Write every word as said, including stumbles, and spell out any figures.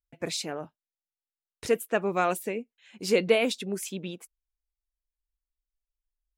pršelo. Představoval si, že déšť musí být